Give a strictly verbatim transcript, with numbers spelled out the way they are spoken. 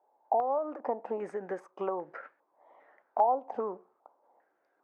all the countries in this globe, all through